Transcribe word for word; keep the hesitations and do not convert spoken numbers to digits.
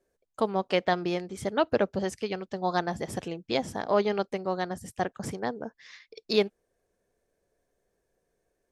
como que también dicen, no, pero pues es que yo no tengo ganas de hacer limpieza o yo no tengo ganas de estar cocinando. Y en-